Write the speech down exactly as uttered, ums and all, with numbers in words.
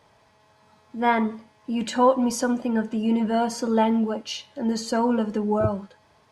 Then, you taught me something of the universal language and the soul of the world.